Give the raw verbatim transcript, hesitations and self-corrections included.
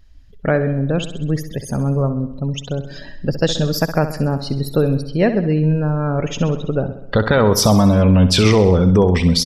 Правильно, да, что быстрый самое главное, потому что достаточно высока цена в себестоимости ягоды именно ручного труда. Какая вот самая, наверное, тяжелая должность